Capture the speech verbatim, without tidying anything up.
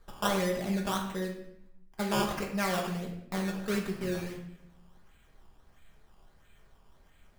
tired, and the doctors lost acknowledgement and afraid to hear me.